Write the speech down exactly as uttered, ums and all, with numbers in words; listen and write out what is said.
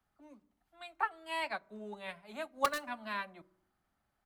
ไม่ตั้งแง่กับกูไงไอ้เหี้ยกูนั่งทำงานอยู่